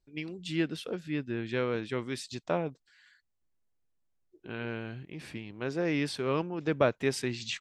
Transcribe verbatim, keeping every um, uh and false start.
nenhum dia da sua vida. Já, já ouviu esse ditado? É, enfim, mas é isso. Eu amo debater essas